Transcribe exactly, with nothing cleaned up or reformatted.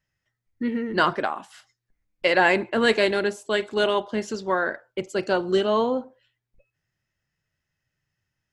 mm-hmm. knock it off. And I like, I noticed like little places where it's like a little